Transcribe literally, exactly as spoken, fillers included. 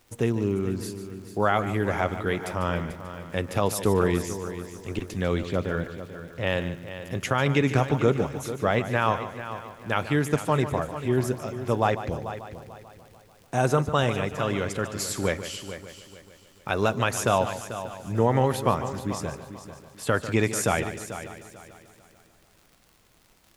they lose. We're out here to have a great time and tell stories and get to know each other and and try and get a couple good ones, right? Now, now here's the funny part. Here's uh, the light bulb. As I'm playing, I tell you, I start to switch. I let myself, normal response, as we said, start to get excited.